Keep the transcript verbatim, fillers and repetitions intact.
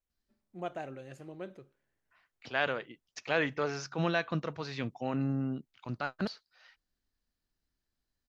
matarlo en ese momento. Claro, y, claro, y entonces es como la contraposición con, con Thanos,